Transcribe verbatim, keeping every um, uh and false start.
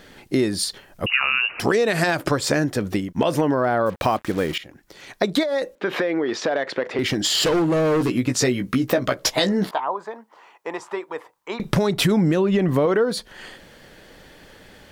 is three and a half percent of the Muslim or Arab population. I get the thing where you set expectations so low that you could say you beat them, but ten thousand in a state with eight point two million voters?